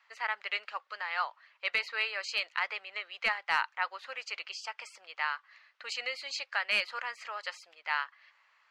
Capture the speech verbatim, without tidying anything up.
그 사람들은 격분하여 에베소의 여신 아데미는 위대하다라고 소리 지르기 시작했습니다. 도시는 순식간에 소란스러워졌습니다.